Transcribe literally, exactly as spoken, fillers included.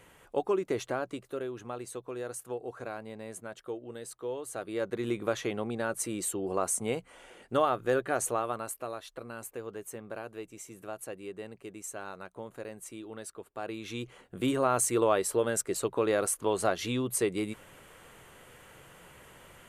Okolité štáty, ktoré už mali sokoliarstvo ochránené značkou UNESCO, sa vyjadrili k vašej nominácii súhlasne. No a veľká sláva nastala štrnásteho decembra dvetisícdvadsaťjeden, kedy sa na konferencii UNESCO v Paríži vyhlásilo aj slovenské sokoliarstvo za žijúce dedičstvo.